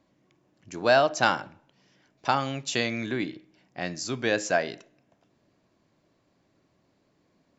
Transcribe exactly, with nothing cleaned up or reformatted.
Joel Tan, Pan Cheng Lui and Zubir Said